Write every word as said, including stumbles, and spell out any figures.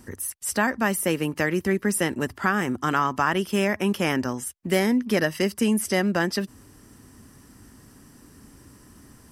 Start by saving thirty-three percent with Prime on all body care and candles. Then get a fifteen stem bunch of